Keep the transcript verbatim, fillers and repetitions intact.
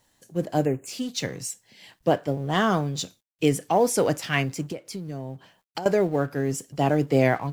with other teachers, but the lounge is also a time to get to know other workers that are there on